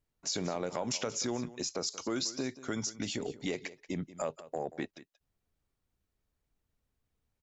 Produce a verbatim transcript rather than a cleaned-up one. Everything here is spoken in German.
Die Internationale Raumstation ist das größte künstliche Objekt im Erdorbit.